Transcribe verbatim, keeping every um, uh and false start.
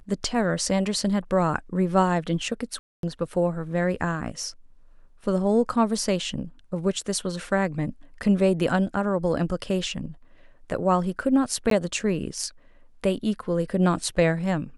The terror Sanderson had brought revived and shook its wings before her very eyes, for the whole conversation, of which this was a fragment, conveyed the unutterable implication that while he could not spare the trees, they equally could not spare him.